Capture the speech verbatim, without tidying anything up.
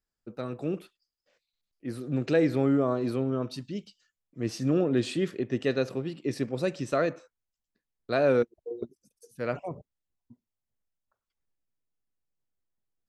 tu as un compte. Ils, donc là, ils ont, eu un, ils ont eu un petit pic, mais sinon, les chiffres étaient catastrophiques et c'est pour ça qu'ils s'arrêtent. Là, euh, c'est à la fin.